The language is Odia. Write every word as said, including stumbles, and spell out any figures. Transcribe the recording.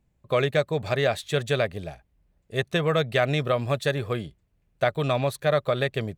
କଳିକାକୁ ଭାରି ଆଶ୍ଚର୍ଯ୍ୟ ଲାଗିଲା, ଏତେବଡ଼ ଜ୍ଞାନୀ ବ୍ରହ୍ମଚାରୀ ହୋଇ, ତାକୁ ନମସ୍କାର କଲେ କେମିତି ।